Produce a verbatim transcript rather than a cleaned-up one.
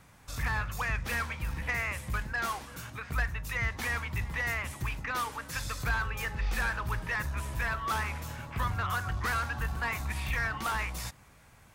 Times where various head, but no, let's let the dead bury the dead. We go into the valley of the shadow of death to set life. From the underground in the night to share light.